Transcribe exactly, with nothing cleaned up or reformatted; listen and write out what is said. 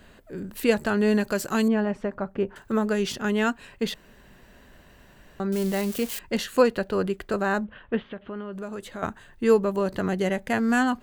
fiatal nőnek az anyja leszek, aki maga is anya, és mindenki, és folytatódik tovább összefonódva, hogyha jóba voltam a gyerekemmel,